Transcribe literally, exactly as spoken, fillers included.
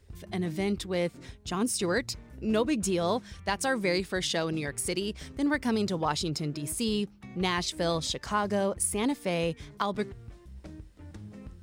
an event with Jon Stewart. No big deal. That's our very first show in New York City. Then we're coming to Washington, D C, Nashville, Chicago, Santa Fe, Albuquerque.